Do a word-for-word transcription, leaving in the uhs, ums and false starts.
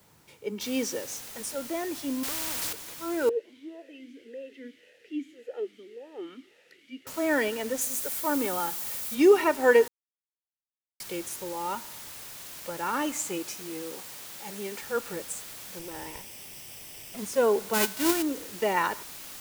in Jesus. And so then he moves through all these major pieces of the law, declaring, and this is the formula, you have heard it, states the law, but I say to you, and he interprets the law. And so by doing that,